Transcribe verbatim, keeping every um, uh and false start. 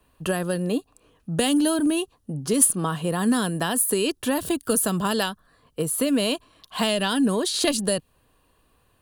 driver نے بنگلور میں جس ماہرانہ انداز سے ٹریفک کو سنبھالا، اس سے میں حیران و ششدر